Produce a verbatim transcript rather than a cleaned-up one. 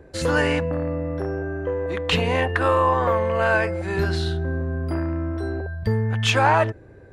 Sleep, it can't go on like this. I tried